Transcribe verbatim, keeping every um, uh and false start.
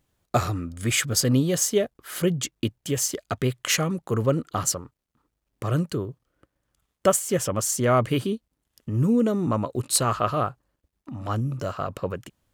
अहं विश्वसनीयस्य ऴ्रिज् इत्यस्य अपेक्षां कुर्वन् आसम्, परन्तु तस्य समस्याभिः नूनं मम उत्साहः मन्दः भवति।